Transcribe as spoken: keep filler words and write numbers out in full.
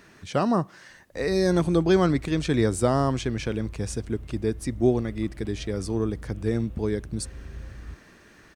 שמה, אנחנו מדברים על מקרים של יזם שמשלם כסף לפקידי ציבור, נגיד, כדי שיעזרו לו לקדם פרויקט מסוים.